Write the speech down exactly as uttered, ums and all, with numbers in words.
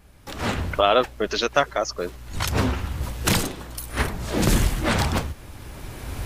Claro, o importante é atacar as coisas.